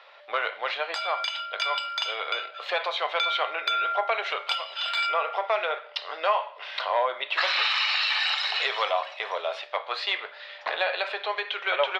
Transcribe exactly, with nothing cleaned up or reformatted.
Moi, moi j'y arrive pas, d'accord euh, Fais attention, fais attention, ne, ne, ne prends pas le choc. Non, ne prends pas le... Non. Oh, mais tu vas... Et voilà, et voilà, c'est pas possible. Elle a, elle a fait tomber tout le... Alors, tout le...